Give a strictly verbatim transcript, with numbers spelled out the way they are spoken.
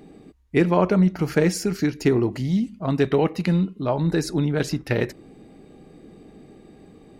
Er war damit Professor für Theologie an der dortigen Landesuniversität.